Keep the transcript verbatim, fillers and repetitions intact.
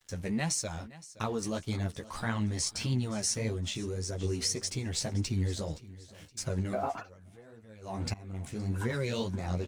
So Vanessa, I was lucky enough to crown Miss Teen U S A when she was, I believe, sixteen or seventeen years old. So I've known her for a very, very long time, and I'm feeling very old now that